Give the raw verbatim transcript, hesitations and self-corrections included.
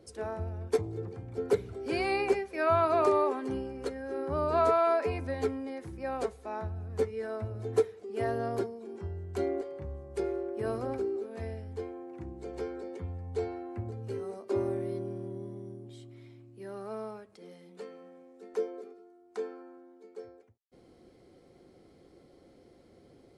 If you're near or even if you're far, you're yellow, you're red, you're orange, you're dead.